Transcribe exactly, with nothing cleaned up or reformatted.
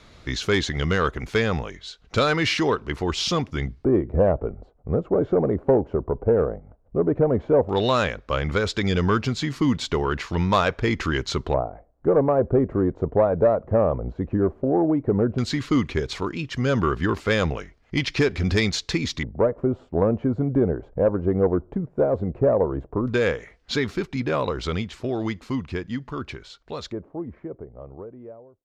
He's facing American families. Time is short before something big happens, and that's why so many folks are preparing. They're becoming self-reliant by investing in emergency food storage from My Patriot Supply. Go to my patriot supply dot com and secure four-week emergency food kits for each member of your family. Each kit contains tasty breakfasts, lunches, and dinners, averaging over two thousand calories per day. Save fifty dollars on each four-week food kit you purchase, plus get free shipping on Ready Hour.